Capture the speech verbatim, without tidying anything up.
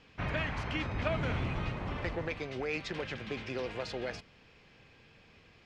Tanks keep coming. I think we're making way too much of a big deal of Russell Westbrook.